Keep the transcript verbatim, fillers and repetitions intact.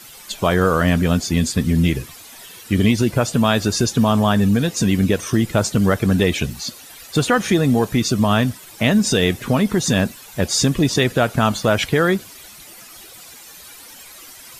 fire or ambulance the instant you need it. You can easily customize the system online in minutes and even get free custom recommendations. So start feeling more peace of mind and save twenty percent at simplysafe dot com slash carry.